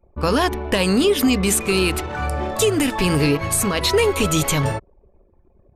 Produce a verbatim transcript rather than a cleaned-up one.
Шоколад та ніжний бісквіт. Кіндер Пінгві. Смачненько дітям.